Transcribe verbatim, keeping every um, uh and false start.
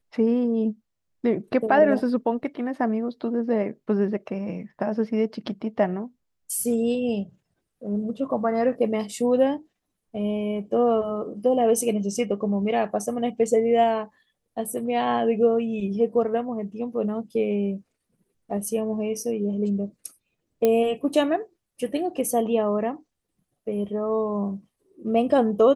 Sí, eh, qué de padre, o verdad. sea, supongo que tienes amigos tú desde, pues desde que estabas así de chiquitita, ¿no? Sí, eh, muchos compañeros que me ayudan eh, todo, todas las veces que necesito, como mira, pasame una especialidad, haceme algo y recordamos el tiempo, ¿no? Que hacíamos eso y es lindo. Eh, escúchame, yo tengo que salir ahora, pero me encantó